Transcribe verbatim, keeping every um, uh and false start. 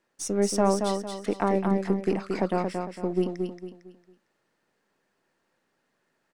As a result, the island could be cut off for weeks.